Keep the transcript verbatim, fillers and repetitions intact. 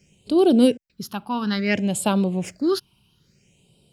Ну, из такого, наверное, самого вкусного